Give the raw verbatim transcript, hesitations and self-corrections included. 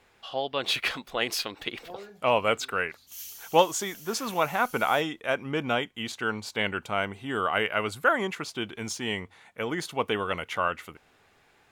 whole bunch of complaints from people. Oh, that's great. Well, see, this is what happened. I, at midnight Eastern Standard Time here, I, I was very interested in seeing at least what they were going to charge for the